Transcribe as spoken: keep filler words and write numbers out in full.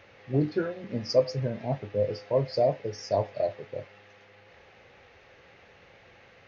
Wintering in sub-Saharan Africa as far south as South Africa.